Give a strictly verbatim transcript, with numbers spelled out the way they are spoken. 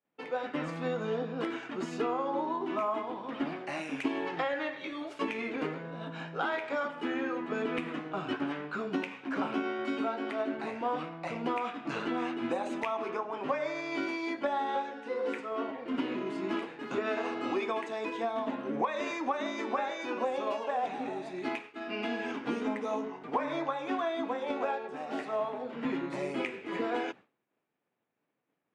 Back this feeling for so long, and if you feel like I feel, baby, uh, come on, come on, rock, rock, come on, come on, come on. That's why we going way back to soul music. Yeah, we gon' take y'all way, way, way, way back. Music. Mm, we gon' go way, way, way, way back to soul music. Yeah.